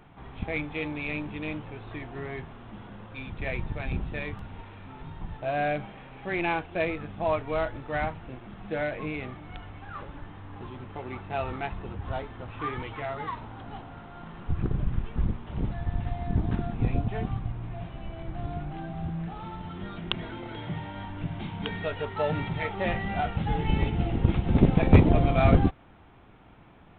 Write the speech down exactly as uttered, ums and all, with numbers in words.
changing the engine into a Subaru E J twenty-two. Uh, three and a half days of hard work and graft and dirty, and as you can probably tell, a mess of the place. I'll show you my garage. The engine. Looks like a bomb ticket, absolutely. Take me some about